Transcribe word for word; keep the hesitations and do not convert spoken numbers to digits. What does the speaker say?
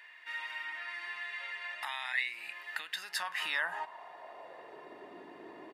I go to the top here.